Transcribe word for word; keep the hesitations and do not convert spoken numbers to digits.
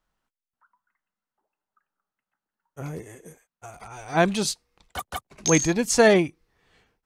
I, I, I'm just... Wait, did it say...